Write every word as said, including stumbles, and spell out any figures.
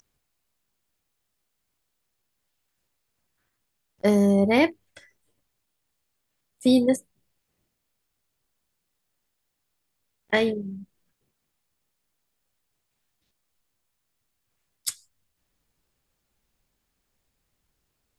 آه راب. في ناس. ايوه.